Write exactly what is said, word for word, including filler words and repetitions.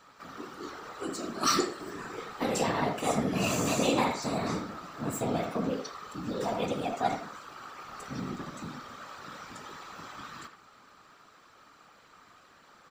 अचार करने में नहीं डालते हैं, वैसे मेरे को भी लग रही है पर